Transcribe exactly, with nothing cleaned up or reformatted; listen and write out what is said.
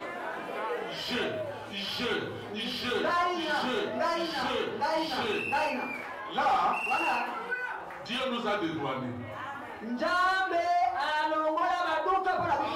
Je, je, je, Laïna, je, Laïna, je, Laïna, je. Laïna. Là, voilà. Dieu nous a dédouanés.